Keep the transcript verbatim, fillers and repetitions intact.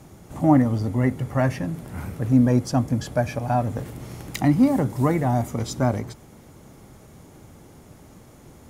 point, it was the Great Depression, but he made something special out of it. And he had a great eye for aesthetics.